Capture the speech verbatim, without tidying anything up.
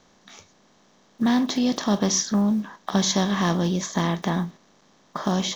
من توی تابستون عاشق هوای سردم. کاش